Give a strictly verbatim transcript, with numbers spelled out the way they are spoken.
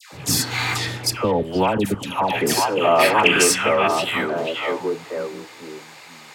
So, a lot of the topics uh, I would tell you.